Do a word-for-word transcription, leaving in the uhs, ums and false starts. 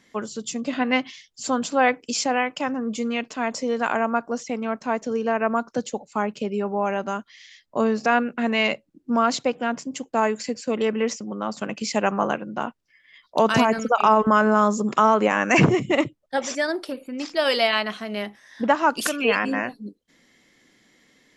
doğrusu. Çünkü hani sonuç olarak iş ararken hani junior title ile aramakla senior title ile aramak da çok fark ediyor bu arada. O yüzden hani maaş beklentini çok daha yüksek söyleyebilirsin bundan sonraki iş aramalarında. O Aynen title'ı öyle. alman lazım. Al yani. Tabii canım, kesinlikle öyle yani hani. Bir de hakkın şey değil yani. yani.